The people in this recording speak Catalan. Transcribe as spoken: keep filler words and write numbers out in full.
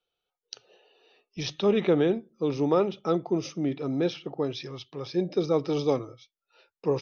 Històricament, els humans han consumit amb més freqüència les placentes d'altres dones, però